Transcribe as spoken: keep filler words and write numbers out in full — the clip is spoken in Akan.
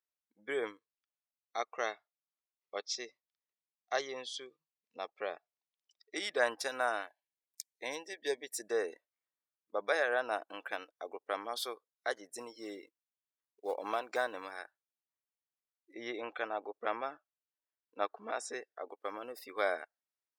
Biram, akra, ɔkye, ayensu na pra. Eyi da nkyɛn a enyindzibea bi tse dɛ Babayara na Nkran Agoprama so agye dzin yie wɔ ɔman Ghana mu ha. Eyi Nkran Agoprama na Kumase Agoprama no fi hɔ a